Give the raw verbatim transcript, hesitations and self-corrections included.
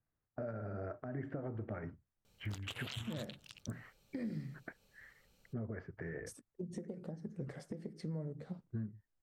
euh, à l'extérieur de Paris. Tu, tu... Ouais. Non, ouais, c'était. C'était le cas, c'était le cas, c'était effectivement le cas. Mm.